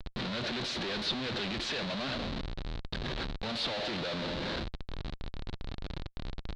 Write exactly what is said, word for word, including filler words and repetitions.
till ett städ som heter Getsemane. Och han sa till dem: